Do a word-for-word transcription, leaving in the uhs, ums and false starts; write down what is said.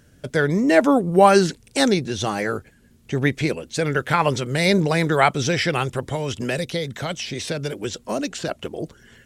but there never was any desire to repeal it. Senator Collins of Maine blamed her opposition on proposed Medicaid cuts. She said that it was unacceptable